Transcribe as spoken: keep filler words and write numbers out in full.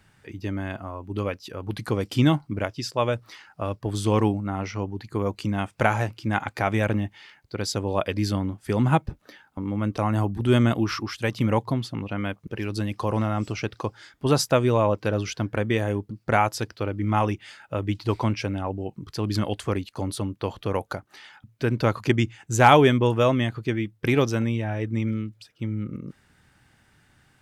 ideme budovať butikové kino v Bratislave po vzoru nášho butikového kina v Prahe, kina a kaviarne, ktoré sa volá Edison Film Hub. Momentálne ho budujeme už, už tretím rokom, samozrejme prirodzene korona nám to všetko pozastavila, ale teraz už tam prebiehajú práce, ktoré by mali byť dokončené, alebo chceli by sme otvoriť koncom tohto roka. Tento ako keby záujem bol veľmi ako keby prirodzený a jedným takým